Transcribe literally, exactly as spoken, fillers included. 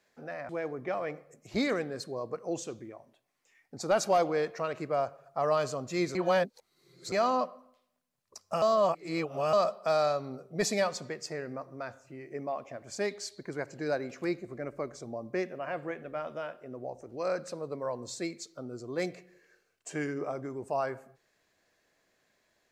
now where we're going here in this world, but also beyond. And so that's why we're trying to keep our, our eyes on Jesus. We went, we are, are um, missing out some bits here in Matthew, in Mark chapter six, because we have to do that each week if we're going to focus on one bit. And I have written about that in the Watford Word. Some of them are on the seats, and there's a link to uh, Google Five.